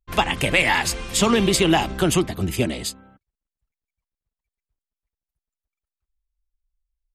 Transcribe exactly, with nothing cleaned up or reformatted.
Para que veas. Solo en Vision Lab. Consulta condiciones.